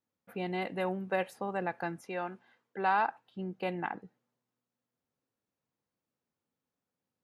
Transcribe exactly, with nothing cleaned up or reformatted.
Viene de un verso de la canción "Pla Quinquennal".